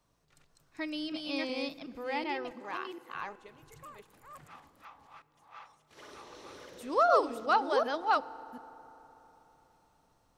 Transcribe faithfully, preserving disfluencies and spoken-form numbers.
Her name is Brenna McGrath. Jules, what was it? What?